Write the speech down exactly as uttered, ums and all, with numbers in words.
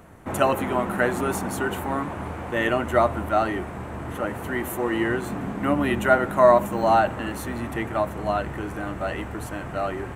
Tell if you go on Craigslist and search for them, they don't drop in value for like three, four years. Normally you drive a car off the lot, and as soon as you take it off the lot, it goes down by eight percent value.